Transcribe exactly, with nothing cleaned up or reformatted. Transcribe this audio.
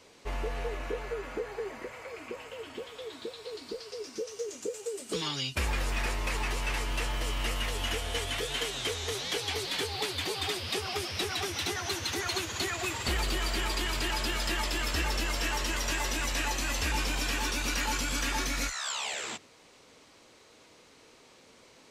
Molly.